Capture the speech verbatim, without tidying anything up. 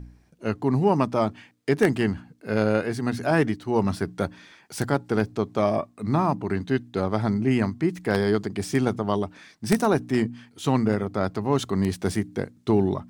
Kun huomataan, etenkin esimerkiksi äidit huomasi, että sä kattelet tota naapurin tyttöä vähän liian pitkään ja jotenkin sillä tavalla, niin sitten alettiin sondeerata, että voisiko niistä sitten tulla